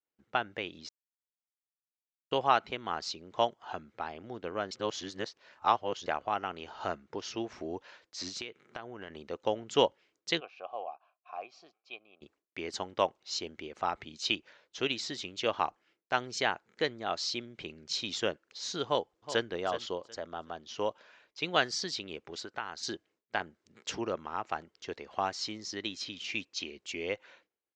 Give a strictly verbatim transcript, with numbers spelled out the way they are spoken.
半倍以上。说话天马行空，很白目的乱都是阿猴讲话让你很不舒服，直接耽误了你的工作。这个时候啊，还是建议你别冲动，先别发脾气，处理事情就好。当下更要心平气顺，事后真的要说再慢慢说。尽管事情也不是大事，但出了麻烦就得花心思力气去解决。